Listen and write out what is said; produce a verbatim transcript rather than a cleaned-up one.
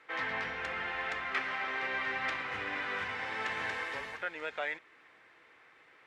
গল্পটা নিমা কাহিনী